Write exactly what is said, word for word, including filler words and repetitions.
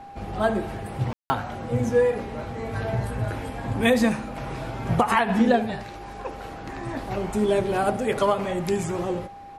Madu. Inzwel. Meesha baxad dilan. Arti la la adu iqama ma idiso.